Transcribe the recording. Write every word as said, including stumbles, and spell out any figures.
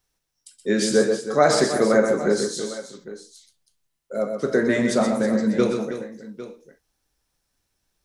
is that classic philanthropists uh, put their names on things and build things.